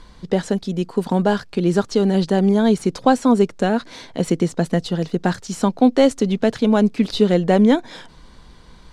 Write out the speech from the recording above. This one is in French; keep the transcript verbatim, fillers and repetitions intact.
Personne qui découvre embarque les Ortillonnages d'Amiens et ses trois cents hectares. Cet espace naturel fait partie sans conteste du patrimoine culturel d'Amiens.